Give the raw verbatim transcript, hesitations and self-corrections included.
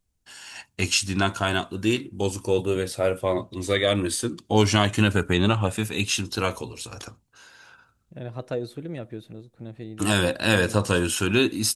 Ekşidiğinden kaynaklı değil, bozuk olduğu vesaire falan aklınıza gelmesin. Orijinal künefe peyniri hafif ekşimtırak olur zaten. Yani Hatay usulü mü yapıyorsunuz künefeyi de Evet, evet, bozmadan? Hatay usulü.